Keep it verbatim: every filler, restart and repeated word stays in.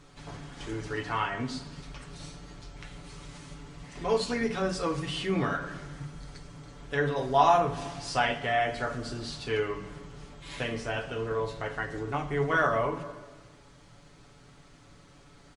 two, three times. Mostly because of the humor. There's a lot of sight gags, references to things that little girls, quite frankly, would not be aware of.